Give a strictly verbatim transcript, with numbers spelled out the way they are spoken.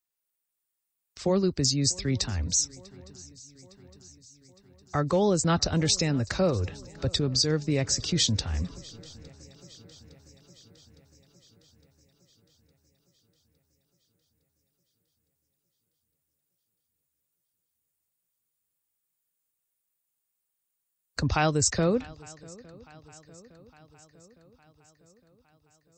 For loop is used three times. Our goal is not to understand the code, but to observe the execution time. Compile this code.